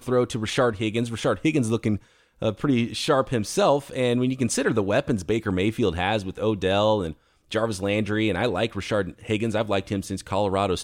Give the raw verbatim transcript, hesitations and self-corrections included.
throw to Rashard Higgins. Rashard Higgins looking uh, pretty sharp himself, and when you consider the weapons Baker Mayfield has with Odell and Jarvis Landry, and I like Rashard Higgins. I've liked him since Colorado